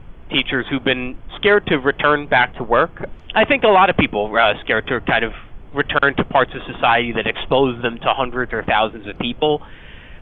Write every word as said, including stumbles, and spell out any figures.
teachers who've been scared to return back to work. I think a lot of people are uh, scared to kind of return to parts of society that expose them to hundreds or thousands of people.